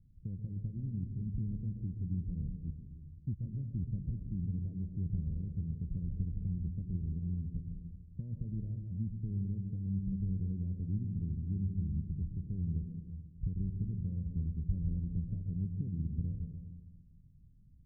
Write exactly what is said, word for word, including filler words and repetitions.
Suo Palladini compie una conflitto di interessi. Si sa già tutto a prescindere dalle sue parole, comunque sarà interessante sapere veramente cosa dirà Vissone, ex amministratore delegato di Ripresi, viene seguito che secondo Ferruccio De Bortoli, che poi l'aveva riportato nel suo libro,